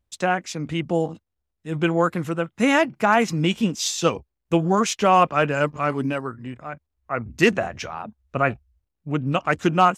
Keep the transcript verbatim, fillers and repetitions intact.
Stacks and people have been working for them. They had guys making soap. The worst job I'd ever, I would never do. I, I did that job, but I would not, I could not